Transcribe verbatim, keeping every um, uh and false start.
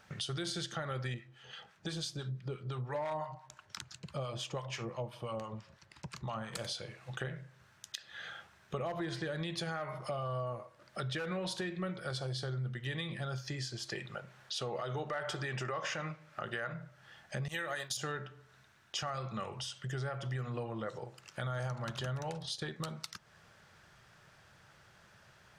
And so this is kind of the, this is the, the, the raw uh, structure of um, my essay, okay? But obviously I need to have uh, a general statement, as I said in the beginning, and a thesis statement. So I go back to the introduction again, and here I insert child nodes, because they have to be on a lower level. And I have my general statement,